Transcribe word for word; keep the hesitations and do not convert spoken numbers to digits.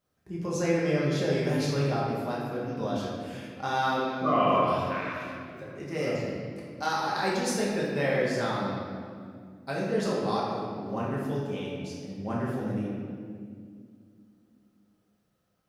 People say to me on the show, you've actually got me flat-footed and blushing. Um, oh. It did. Uh, I just think that there's, um, I think there's a lot of wonderful games and wonderful mini